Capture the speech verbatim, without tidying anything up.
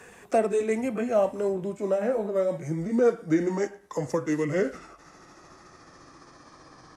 उत्तर दे लेंगे भाई आपने उर्दू चुना है, और अगर आप हिंदी में देने में कंफर्टेबल है